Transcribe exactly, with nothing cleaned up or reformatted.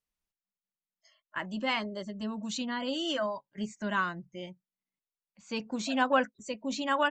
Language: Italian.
Ah, dipende, se devo cucinare io, ristorante. Se cucina, qual- se cucina